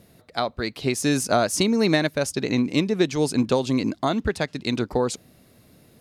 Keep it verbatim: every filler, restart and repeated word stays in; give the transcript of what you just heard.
Outbreak cases uh, seemingly manifested in individuals indulging in unprotected intercourse